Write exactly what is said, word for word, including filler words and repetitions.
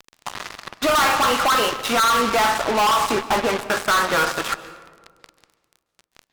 July twenty twenty, Johnny Depp's lawsuit against the Sun goes to trial.